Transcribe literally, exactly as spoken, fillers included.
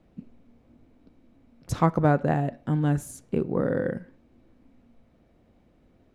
talk about that unless it were